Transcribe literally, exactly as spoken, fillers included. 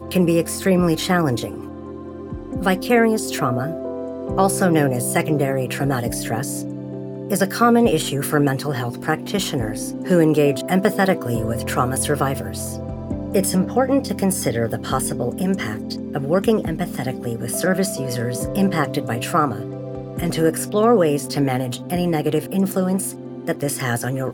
can be extremely challenging. Vicarious trauma, also known as secondary traumatic stress, is a common issue for mental health practitioners who engage empathetically with trauma survivors. It's important to consider the possible impact of working empathetically with service users impacted by trauma and to explore ways to manage any negative influence that this has on your